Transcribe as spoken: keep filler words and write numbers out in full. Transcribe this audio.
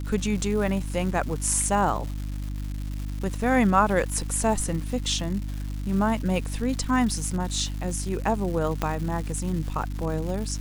Could you do anything that would sell? With very moderate success in fiction, you might make three times as much as you ever will by magazine pot boilers.